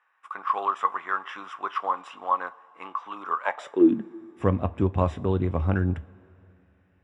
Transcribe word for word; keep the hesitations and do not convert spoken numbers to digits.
controllers over here and choose which ones you want to include or exclude from up to a possibility of one hundred